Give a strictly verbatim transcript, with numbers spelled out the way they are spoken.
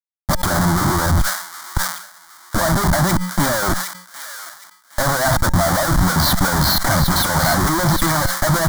every aspect of my life was, was kind of sort of, it was, you know, every